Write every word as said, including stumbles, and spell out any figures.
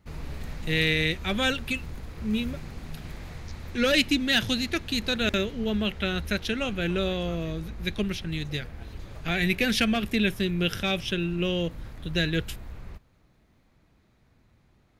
אבל כאילו, לא הייתי מאה אחוז איתו, כי אתה יודע, הוא אמר את הצד שלו, ולא... זה כל מה שאני יודע. אני כן שמרתי לפני מרחב של לא, אתה יודע, להיות...